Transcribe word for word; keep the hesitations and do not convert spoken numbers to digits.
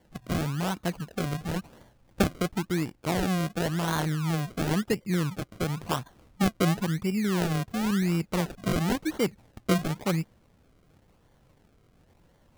มากกันเถอะนะคะสถิติก็มีประมาณหนึ่งแสนเจ็ดหมื่นเปอร์เซ็นต์ค่ะนี่เป็นคอนเทนต์เรียนที่มีประสิทธิภาพพิเศษเป็นของคน